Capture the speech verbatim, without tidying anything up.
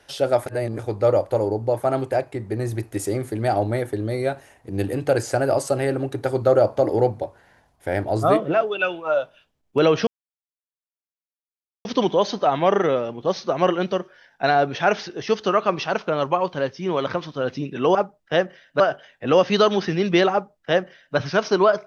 الشغف ده انه ياخد دوري ابطال اوروبا، فانا متاكد بنسبه تسعين في المية او مية في المية ان الانتر السنه دي اصلا هي اللي ممكن تاخد دوري ابطال اوروبا. فاهم اه قصدي؟ لا، ولو ولو شفت متوسط اعمار متوسط اعمار الانتر، انا مش عارف، شفت الرقم مش عارف كان اربعة وثلاثين ولا خمسة وثلاثين، اللي هو فاهم بقى، اللي هو في دار مسنين بيلعب فاهم، بس في نفس الوقت